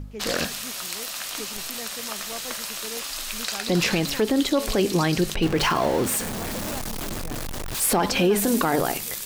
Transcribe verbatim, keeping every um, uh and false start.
Then transfer them to a plate lined with paper towels. Sauté some garlic.